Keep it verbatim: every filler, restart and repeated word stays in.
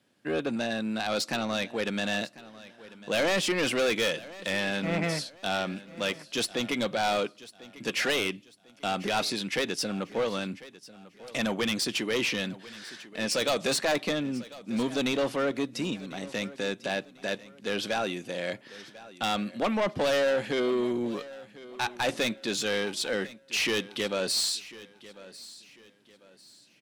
and then I was kind of like, wait a minute, Larry Nance Junior is really good, and mm-hmm. um, like just thinking about the trade, um, the offseason trade that sent him to Portland in a winning situation, and it's like, oh, this guy can move the needle for a good team. I think that that, that there's value there. Um, one more player who I, I think deserves or should give us